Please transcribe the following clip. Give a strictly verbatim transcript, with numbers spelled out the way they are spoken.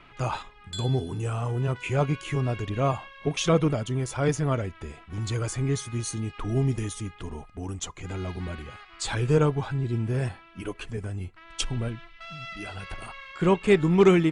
나 너무 오냐오냐 귀하게 키운 아들이라 혹시라도 나중에 사회생활할 때 문제가 생길 수도 있으니 도움이 될 수 있도록 모른 척 해달라고 말이야. 잘 되라고 한 일인데 이렇게 되다니 정말 미안하다. 그렇게 눈물을 흘리